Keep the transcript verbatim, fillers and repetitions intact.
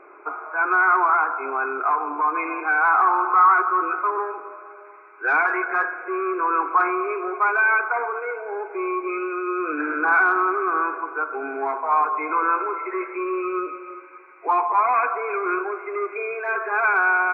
السماوات والأرض منها أربعة حرم ذلك الدين القيم فلا تظلموا فيهن أنفسكم وقاتلوا المشركين وقاتلوا المشركين